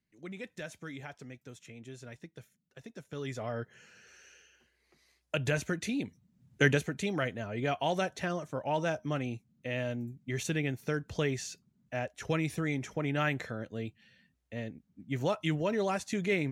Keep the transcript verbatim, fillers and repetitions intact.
when you get desperate, you have to make those changes. And I think the I think the Phillies are a desperate team. They're a desperate team right now. You got all that talent for all that money, and you're sitting in third place at twenty-three and twenty-nine currently, and you've lo- you won your last two games.